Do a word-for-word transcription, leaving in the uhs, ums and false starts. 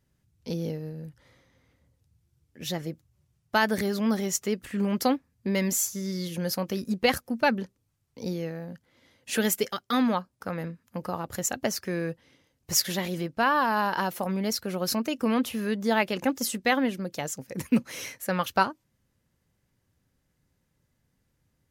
Et euh, j'avais pas de raison de rester plus longtemps, même si je me sentais hyper coupable. Et euh, je suis restée un mois quand même, encore après ça, parce que, parce que j'arrivais pas à, à formuler ce que je ressentais. Comment tu veux dire à quelqu'un « t'es super, mais je me casse » en fait. Non, ça marche pas.